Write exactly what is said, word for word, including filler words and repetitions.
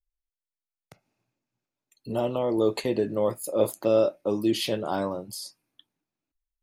None are located north of the Aleutian Islands.